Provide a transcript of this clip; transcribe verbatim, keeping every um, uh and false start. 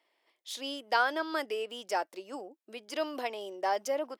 ಶ್ರೀ ದಾನಮ್ಮದೇವಿ ಜಾತ್ರೆಯು ವಿಜೃಂಭಣೆಯಿಂದ ಜರುಗುತ್ತದೆ.